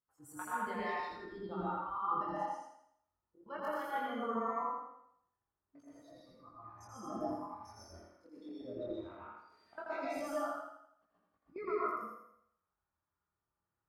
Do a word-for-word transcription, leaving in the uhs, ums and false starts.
Society that actually give God all the best. What's like in the world? Okay, so you were